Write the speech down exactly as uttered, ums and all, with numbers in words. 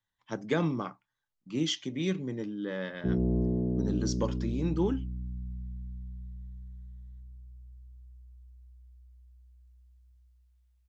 هتجمّع جيش كبير من ال من الإسبرطيين دول